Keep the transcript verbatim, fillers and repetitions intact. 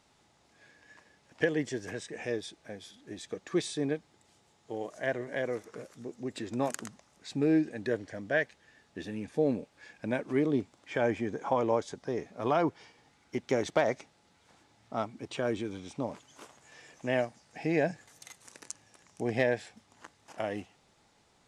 The pedalage has, has, has, has got twists in it, or out of, out of uh, which is not smooth and doesn't come back. There's an informal, and that really shows you that highlights it there. Although it goes back, um, it shows you that it's not. Now here we have a